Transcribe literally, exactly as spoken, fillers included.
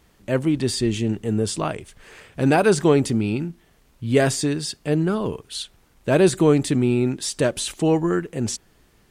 every decision in this life. And that is going to mean yeses and nos. That is going to mean steps forward and